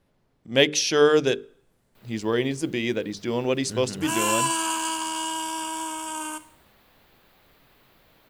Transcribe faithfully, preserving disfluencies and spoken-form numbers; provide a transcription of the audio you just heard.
make sure that he's where he needs to be, that he's doing what he's supposed mm-hmm. to be doing.